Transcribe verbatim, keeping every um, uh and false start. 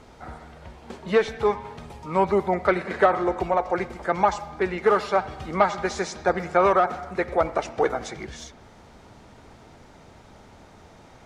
Y esto no dudo en calificarlo como la política más peligrosa y más desestabilizadora de cuantas puedan seguirse.